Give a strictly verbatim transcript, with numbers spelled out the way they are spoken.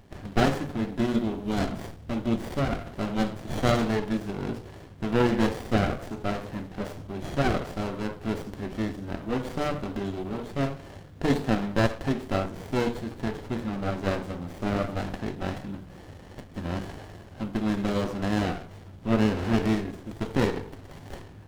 basically digital links and good facts. I want to show their visitors the very best facts that they can possibly show. So that person who's using that website, the digital website, keeps coming back, keeps those searches, keeps clicking on those ads on the side, and they keep making, you know, a billion dollars an hour, whatever it is, it's a fair.